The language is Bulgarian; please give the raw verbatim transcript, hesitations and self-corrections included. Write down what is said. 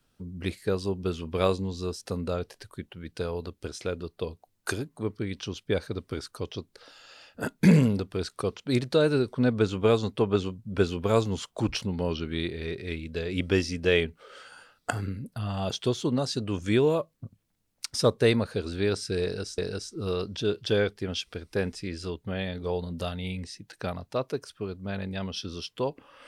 бих казал, безобразно за стандартите, които би трябвало да преследват този кръг, въпреки че успяха да прескочат да прескочат. Или това е, ако не безобразно, то безо, безобразно скучно, може би, е, е идея и безидейно. А, що се отнася до Вила, сега те имаха, разбира се, Джерард имаше претенции за отменение гол на Дани Инкс и така нататък. Според мен нямаше защо.